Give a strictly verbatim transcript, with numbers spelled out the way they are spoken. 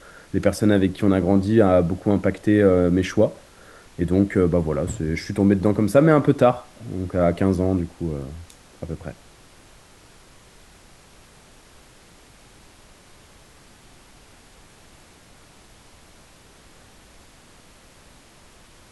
les personnes avec qui on a grandi a beaucoup impacté euh, mes choix. Et donc, euh, bah voilà, c'est- je suis tombé dedans comme ça, mais un peu tard. Donc à quinze ans, du coup, euh, à peu près.